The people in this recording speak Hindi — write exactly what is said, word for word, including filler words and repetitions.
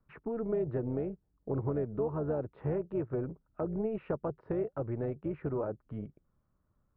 नागपुर में जन्मे उन्होंने दो हज़ार छह की फिल्म अग्नि शपथ से अभिनय की शुरुआत की।